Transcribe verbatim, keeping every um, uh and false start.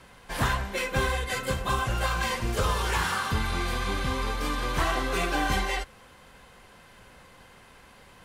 Happy birthday to Portaventura. Happy birthday.